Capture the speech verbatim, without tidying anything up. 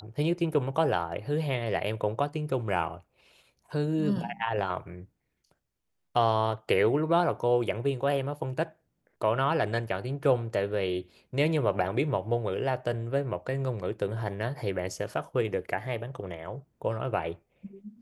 Thứ nhất tiếng Trung nó có lợi, thứ hai là em cũng có tiếng Trung rồi, thứ Ừ. ba là ờ, kiểu lúc đó là cô giảng viên của em á phân tích, cô nói là nên chọn tiếng Trung, tại vì nếu như mà bạn biết một ngôn ngữ Latin với một cái ngôn ngữ tượng hình á thì bạn sẽ phát huy được cả hai bán cầu não, cô nói vậy.